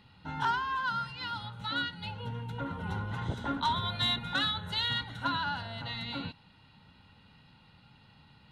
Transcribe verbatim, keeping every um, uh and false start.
Oh, you'll find me on that mountain high.